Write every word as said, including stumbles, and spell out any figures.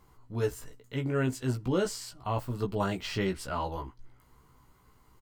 with Ignorance is Bliss off of the Blank Shapes album.